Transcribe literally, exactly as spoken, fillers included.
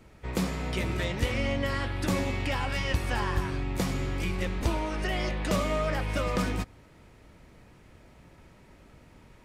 Que envenena tu cabeza y te pudre el corazón.